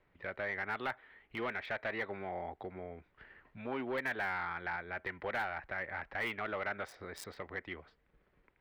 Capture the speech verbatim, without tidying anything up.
y trata de ganarla, y bueno, ya estaría como como muy buena la, la, la temporada hasta hasta ahí, ¿no? Logrando esos, esos objetivos.